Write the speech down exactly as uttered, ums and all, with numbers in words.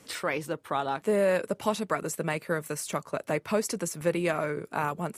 trace the product. The the Potter brothers, the maker of this chocolate, they posted this video uh, once